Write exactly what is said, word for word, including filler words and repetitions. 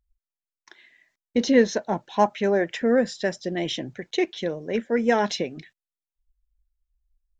It is a popular tourist destination, particularly for yachting.